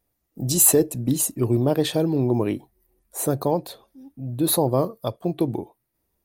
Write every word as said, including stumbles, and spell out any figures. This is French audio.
dix-sept BIS rue Maréchal Montgomery, cinquante, deux cent vingt à Pontaubault